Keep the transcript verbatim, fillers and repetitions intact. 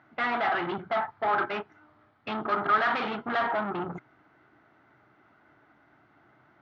de la revista Forbes encontró la película convincente.